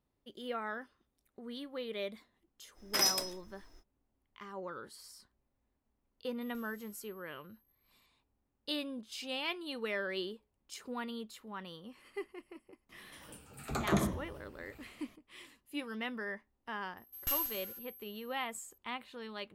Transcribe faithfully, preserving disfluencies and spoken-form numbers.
the E R, we waited twelve hours in an emergency room in January twenty twenty. Now, spoiler alert. If you remember, uh, COVID hit the U S actually like